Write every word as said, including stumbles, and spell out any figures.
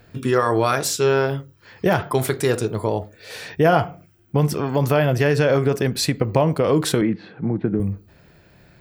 P R-wise uh, ja. conflicteert het nogal. Ja, want, want Wijnand, jij zei ook dat in principe banken ook zoiets moeten doen.